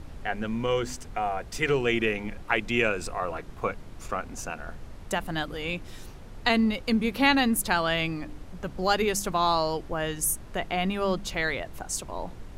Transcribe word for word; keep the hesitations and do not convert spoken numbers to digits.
and the most uh, titillating ideas are like put front and center. Definitely. And in Buchanan's telling, the bloodiest of all was the annual Chariot Festival.